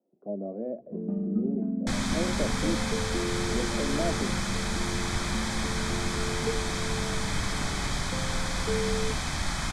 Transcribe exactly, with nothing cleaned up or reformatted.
qu'on aurait estimé importer le traitement de...